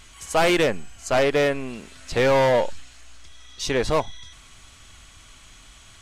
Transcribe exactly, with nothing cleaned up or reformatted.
사이렌 사이렌 제어실에서